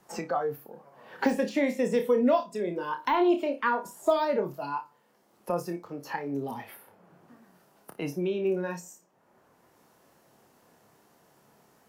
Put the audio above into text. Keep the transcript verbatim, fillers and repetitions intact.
to go for. Because the truth is, if we're not doing that, anything outside of that doesn't contain life. Is meaningless.